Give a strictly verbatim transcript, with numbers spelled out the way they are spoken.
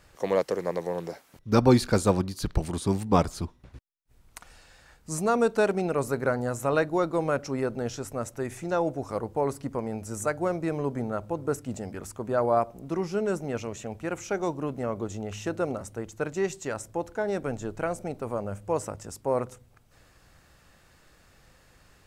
akumulatory na nową rundę. Na boiska zawodnicy powrócą w marcu. Znamy termin rozegrania zaległego meczu jednej szesnastej finału Pucharu Polski pomiędzy Zagłębiem Lubin a Podbeskidziem Bielsko-Biała. Drużyny zmierzą się pierwszego grudnia o godzinie siedemnastej czterdzieści, a spotkanie będzie transmitowane w Polsacie Sport.